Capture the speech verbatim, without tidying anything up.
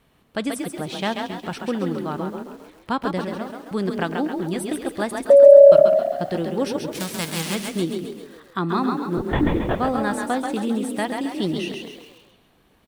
По детской площадке, по школьному двору папа даже бой на прогулку несколько пластиковых фигурок, которые Гоша учился объезжать змейки, а мама ну, рисовала на асфальте линии старта и финиша.